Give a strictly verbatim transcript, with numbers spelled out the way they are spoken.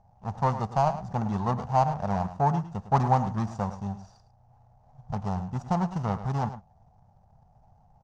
And towards the top, it's going to be a little bit hotter at around forty to forty-one degrees Celsius. Again, these temperatures are pretty important.